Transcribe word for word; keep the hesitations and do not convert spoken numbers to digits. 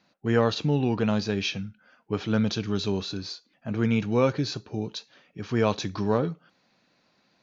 We are a small organization with limited resources, and we need workers' support if we are to grow